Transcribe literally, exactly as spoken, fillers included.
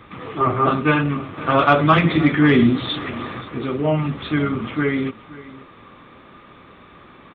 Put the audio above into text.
uh-huh. and then uh, at ninety degrees is a one, two, three,